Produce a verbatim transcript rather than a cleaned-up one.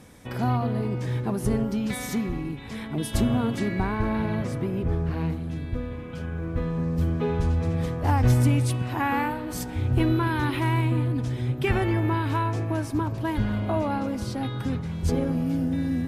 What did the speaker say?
Calling, I was in D C, I was two hundred miles behind. Backstage pass in my hand, giving you my heart was my plan. Oh, I wish I could tell you